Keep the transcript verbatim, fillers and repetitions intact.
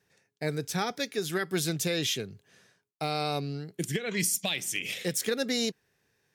and the topic is representation. Um, it's going to be spicy. It's going to be